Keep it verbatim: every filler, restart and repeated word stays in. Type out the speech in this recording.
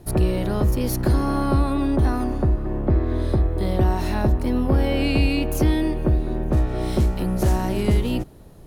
Scared of this calm down, but I have been waiting.